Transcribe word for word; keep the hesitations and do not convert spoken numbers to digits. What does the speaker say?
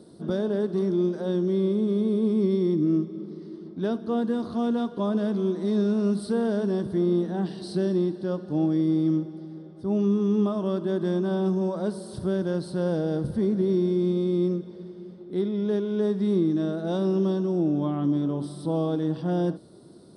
بلد الأمين لقد خلقنا الإنسان في أحسن تقويم ثم رددناه أسفل سافلين إلا الذين آمنوا وعملوا الصالحات